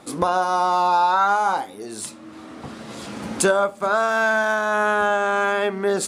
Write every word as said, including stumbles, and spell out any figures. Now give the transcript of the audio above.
my eyes to find Miss